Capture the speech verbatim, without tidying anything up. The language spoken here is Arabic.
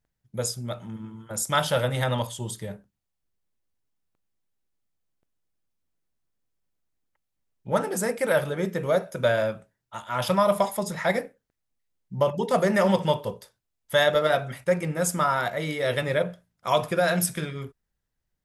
بس ما, ما اسمعش اغانيها انا مخصوص كده. وانا بذاكر اغلبيه الوقت ب... ع- عشان اعرف احفظ الحاجه، بربطها باني اقوم اتنطط. فببقى محتاج ان اسمع اي اغاني راب، اقعد كده امسك